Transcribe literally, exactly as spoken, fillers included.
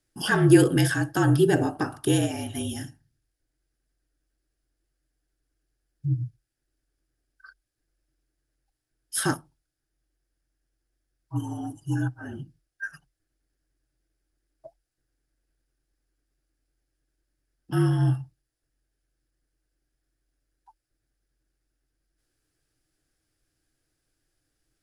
ทำเยอะไหมคะตอนที่แบบว่าปรับแก้อะไรเงี้ยค่ะอ๋อใช่อ่า